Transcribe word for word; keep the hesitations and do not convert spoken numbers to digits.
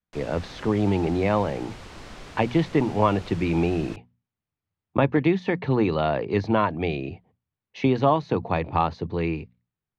of screaming and yelling. I just didn't want it to be me. My producer, Kalila, is not me. She is also quite possibly